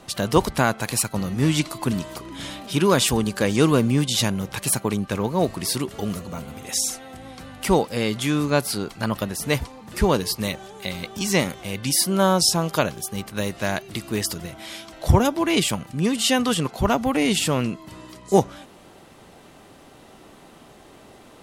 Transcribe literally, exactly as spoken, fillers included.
したドクター竹迫のミュージッククリニック。昼は小児科医、夜はミュージシャンの竹迫倫太郎がお送りする音楽番組です。今日、えー、じゅうがつなのかですね。今日はですね、えー、以前、えー、リスナーさんからですねいただいたリクエストでコラボレーション、ミュージシャン同士のコラボレーションを